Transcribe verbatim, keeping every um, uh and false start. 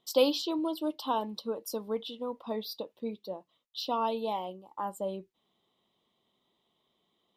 The station was returned to its original post at Puta, Chai Yeng as a